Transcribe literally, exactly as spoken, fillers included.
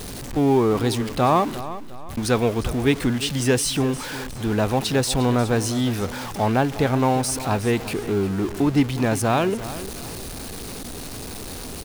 Au résultat, nous avons retrouvé que l'utilisation de la ventilation non invasive en alternance avec euh, le haut débit nasal